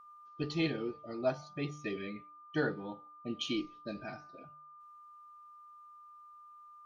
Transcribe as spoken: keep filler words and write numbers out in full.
Potatoes are less space-saving, durable, and cheap than pasta.